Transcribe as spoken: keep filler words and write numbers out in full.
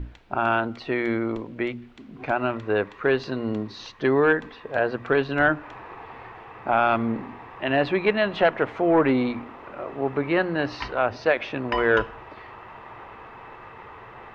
uh, to be kind of the prison steward as a prisoner. Um, and as we get into chapter forty, uh, we'll begin this uh, section where